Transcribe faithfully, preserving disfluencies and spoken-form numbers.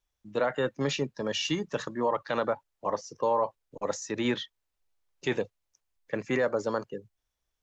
الدراع كده تمشي، تمشيه تخبيه ورا الكنبة، ورا الستارة، ورا السرير كده. كان في لعبة زمان كده.